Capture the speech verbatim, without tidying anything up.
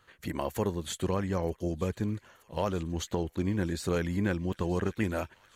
فيما فرضت استراليا عقوبات على المستوطنين الإسرائيليين المتورطين